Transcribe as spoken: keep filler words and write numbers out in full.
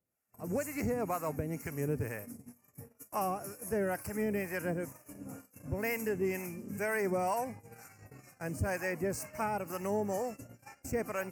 What did you hear about the Albanian community here? Uh, they're a community that have blended in very well, and so they're just part of the normal Shepherd and